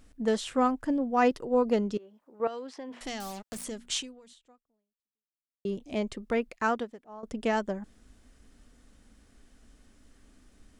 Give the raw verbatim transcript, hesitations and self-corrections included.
The shrunken white organdy rose and fell as if she were struggling and to break out of it altogether.